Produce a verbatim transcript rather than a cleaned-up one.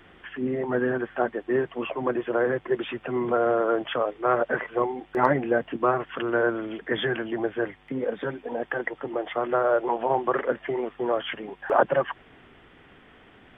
في مدينة الاستعدادات وشنو الإجراءات اللي باش يتم إن شاء الله أخذهم بعين الاعتبار في الأجال اللي مازال في أجل انعقاد القمة إن شاء الله نوفمبر ألفين واثنين وعشرين. الأطراف